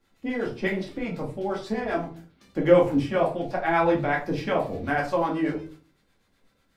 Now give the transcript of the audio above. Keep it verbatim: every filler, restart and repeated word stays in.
gears, change speed to force him to go from shuffle to alley back to shuffle. And that's on you.